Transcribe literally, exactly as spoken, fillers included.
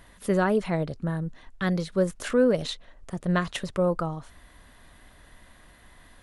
Says, I've heard it, ma'am, and it was through it that the match was broke off.